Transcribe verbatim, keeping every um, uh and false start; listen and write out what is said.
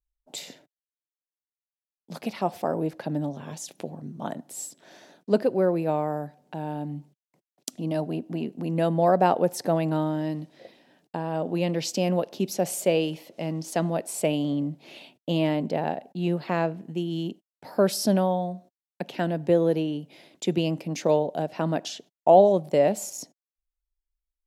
Look at how far we've come in the last four months. Look at where we are. Um, you know, we we we know more about what's going on. Uh, we understand what keeps us safe and somewhat sane. And uh, you have the personal accountability to be in control of how much all of this